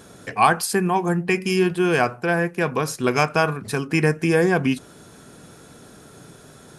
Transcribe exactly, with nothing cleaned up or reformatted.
आठ से नौ घंटे की ये जो यात्रा है, क्या बस लगातार चलती रहती है या बीच?